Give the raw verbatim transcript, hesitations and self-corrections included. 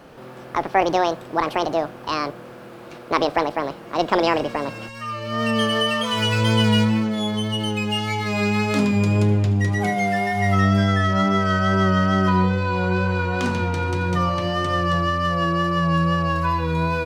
I prefer to be doing what I'm trained to do and not being friendly friendly. I didn't come in the Army to be friendly.